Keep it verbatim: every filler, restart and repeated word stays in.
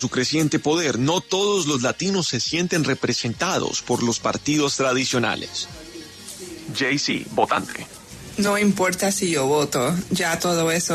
su creciente poder, no todos los latinos se sienten representados por los partidos tradicionales. Jaycee, votante. No importa si yo voto, ya todo eso